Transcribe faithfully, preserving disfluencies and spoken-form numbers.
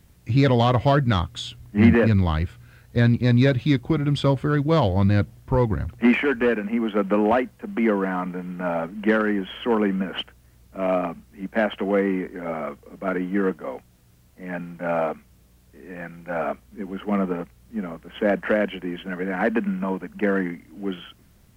he had a lot of hard knocks he in, did. in life, and, and yet he acquitted himself very well on that program. He sure did, and he was a delight to be around, and uh, Gary is sorely missed. Uh, he passed away uh, about a year ago, and uh, and uh, it was one of the, you know, the sad tragedies and everything. I didn't know that Gary was